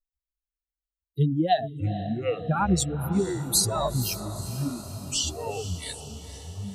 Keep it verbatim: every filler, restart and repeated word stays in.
And yet, and yet God has revealed himself.